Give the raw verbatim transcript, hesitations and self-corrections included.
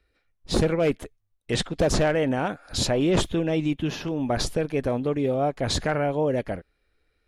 Zerbait ezkutatzearena, saihestu nahi dituzun bazterketa ondorioak azkarrago erakar.